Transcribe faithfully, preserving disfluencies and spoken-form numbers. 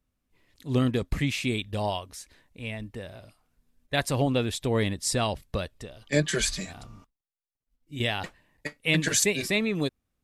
learn to appreciate dogs. And uh, that's a whole nother story in itself. But uh, interesting. Um, yeah. And same, same even with